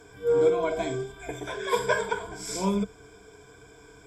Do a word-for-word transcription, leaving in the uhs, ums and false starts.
Don't know what time.